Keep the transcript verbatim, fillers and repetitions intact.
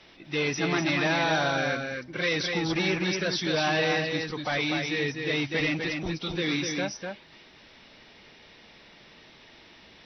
de esa manera redescubrir nuestras ciudades, nuestro país de, de diferentes puntos de vista.